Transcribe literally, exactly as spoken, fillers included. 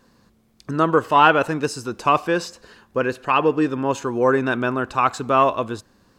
Number five, I think this is the toughest, but it's probably the most rewarding that Mendler talks about of his